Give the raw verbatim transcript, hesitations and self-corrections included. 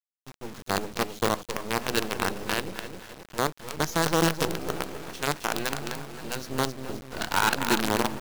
ممكن اتعلمتها بسرعه بسرعه واحد المعلماني تمام. بس عايز اقول لك عشان اتعلمها لازم اعدي المراحل